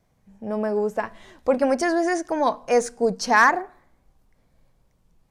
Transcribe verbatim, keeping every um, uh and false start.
no me gusta. Porque muchas veces como escuchar